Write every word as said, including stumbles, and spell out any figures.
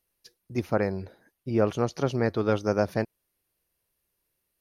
diferent i els nostres mètodes de defensa